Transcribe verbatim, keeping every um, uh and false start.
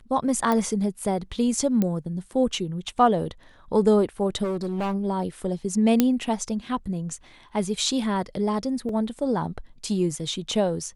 What Miss Allison had said pleased him more than the fortune which followed, although it foretold a long life full of as many interesting happenings as if she had Aladdin's wonderful lamp to use as she chose.